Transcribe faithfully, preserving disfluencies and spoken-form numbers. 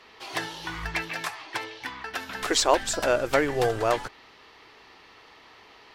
Chris Hobbs, uh, a very warm welcome.